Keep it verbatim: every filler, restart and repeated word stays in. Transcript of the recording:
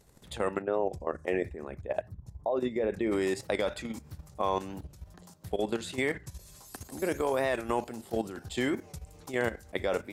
terminal or anything like that. All you gotta do is, I got two um, folders here. I'm gonna go ahead and open folder two. Here I got a